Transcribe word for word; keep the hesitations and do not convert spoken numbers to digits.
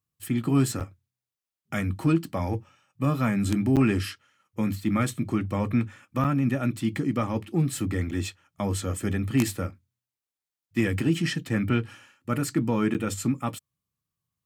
viel größer. Ein Kultbau war rein symbolisch, und die meisten Kultbauten waren in der Antike überhaupt unzugänglich, außer für den Priester. Der griechische Tempel war das Gebäude, das zum Abs